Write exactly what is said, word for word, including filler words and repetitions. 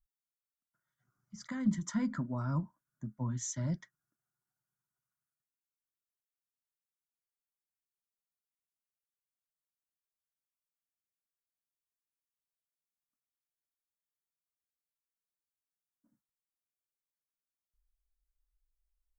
"It's going to take a while," the boy said.